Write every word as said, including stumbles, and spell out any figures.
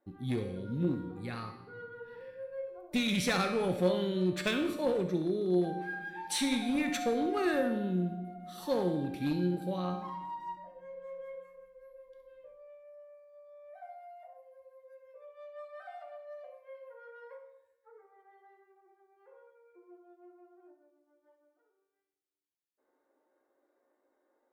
有木鸦。地下若逢陈后主，岂宜重问后庭花。